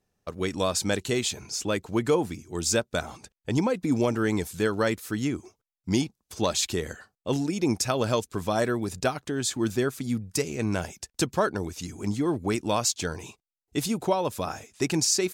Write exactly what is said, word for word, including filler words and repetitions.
weight loss medications like Wegovy or Zepbound, and you might be wondering if they're right for you. Meet PlushCare, a leading telehealth provider with doctors who are there for you day and night to partner with you in your weight loss journey. If you qualify, they can safely